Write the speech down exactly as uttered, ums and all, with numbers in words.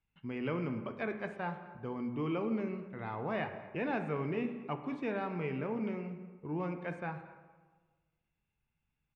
mai launin baƙar ƙasa da wando launin rawaya, yana zaune a kujera mai launin ruwan ƙasa.